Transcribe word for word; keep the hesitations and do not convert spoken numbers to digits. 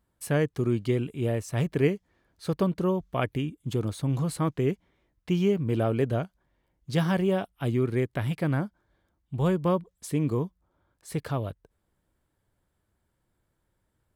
ᱥᱟᱭ ᱛᱩᱨᱩᱭᱜᱮᱞ ᱮᱭᱟᱭ ᱥᱟᱹᱦᱤᱛ ᱨᱮ ᱥᱚᱛᱚᱱᱛᱨᱚ ᱯᱟᱨᱴᱤ ᱡᱚᱱᱚᱥᱚᱝᱜᱷᱚ ᱥᱟᱣᱛᱮ ᱛᱤᱭ ᱢᱤᱞᱟᱹᱣ ᱞᱮᱫᱟ, ᱡᱟᱦᱟᱸ ᱨᱮᱭᱟᱜ ᱟᱹᱭᱩᱨ ᱨᱮ ᱛᱟᱦᱮᱸ ᱠᱟᱱᱟ ᱵᱷᱳᱭᱵᱚᱵᱽ ᱥᱤᱝᱦᱚ ᱥᱮᱠᱷᱟᱣᱟᱛ ᱾